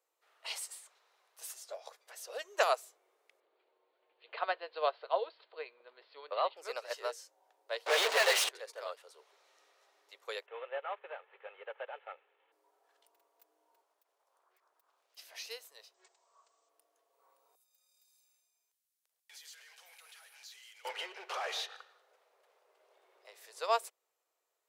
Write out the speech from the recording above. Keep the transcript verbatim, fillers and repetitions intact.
Es ist... Das ist doch... Was soll denn das? Wie kann man denn sowas rausbringen? Eine Mission, die Brauchen Sie noch etwas? Ist? Weil ich möchte den nächsten Test erneut versuchen. Die Projektoren werden aufgewärmt. Sie können jederzeit anfangen. Ich verstehe es nicht. Sie zu dem Punkt und halten Sie ihn um jeden Preis. Ey, für sowas...